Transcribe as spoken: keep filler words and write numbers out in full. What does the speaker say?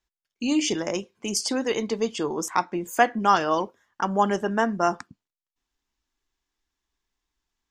Usually, these two other individuals have been Fred Neil and one other member.